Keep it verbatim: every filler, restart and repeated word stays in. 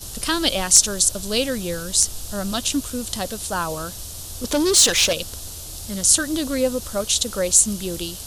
The comet asters of later years are a much improved type of flower with a looser shape and a certain degree of approach to grace and beauty.